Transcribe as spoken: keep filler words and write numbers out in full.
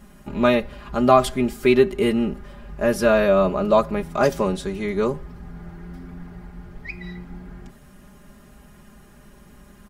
My unlock screen faded in as I um, unlocked my iPhone, so here you go.